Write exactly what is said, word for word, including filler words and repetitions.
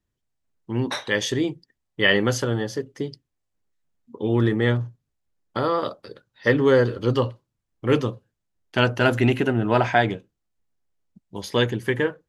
مم، عشرين. يعني مثلا يا ستي، قولي مية. اه، حلو يا رضا. رضا، تلات آلاف جنيه كده من ولا حاجة. وصلك الفكرة؟